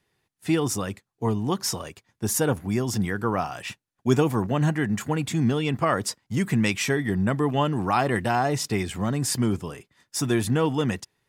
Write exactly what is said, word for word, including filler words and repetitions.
feels like, or looks like the set of wheels in your garage. With over one hundred twenty-two million parts, you can make sure your number one ride or die stays running smoothly, so there's no limit.